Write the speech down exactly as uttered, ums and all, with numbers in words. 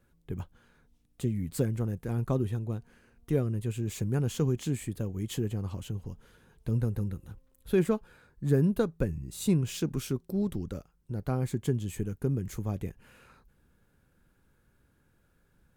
对吧？这与自然状态当然高度相关。第二个呢，就是什么样的社会秩序在维持着这样的好生活，等等等等的。所以说，人的本性是不是孤独的，那当然是政治学的根本出发点。